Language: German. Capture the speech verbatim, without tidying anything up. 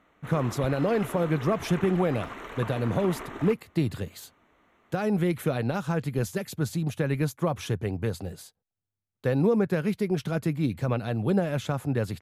Willkommen zu einer neuen Folge Dropshipping Winner mit deinem Host Nick Dietrichs. Dein Weg für ein nachhaltiges sechs- bis siebenstelliges Dropshipping-Business. Denn nur mit der richtigen Strategie kann man einen Winner erschaffen, der sich